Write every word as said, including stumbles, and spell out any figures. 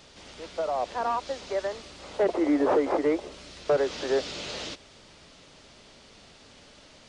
Cut off. Cut off is given. N T D to C C D. But it's